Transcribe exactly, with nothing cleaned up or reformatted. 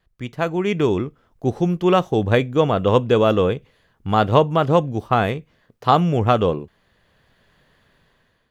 পিঠাগুৰি দৌল কুসুমটোলা সৌভাগ্য মাধৱ দেৱালয় মাধৱ মাধৱ গোসাঁই থাম মুঢ়াদল